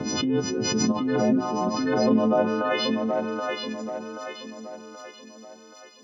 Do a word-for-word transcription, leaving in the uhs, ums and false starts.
Hier ist es noch kein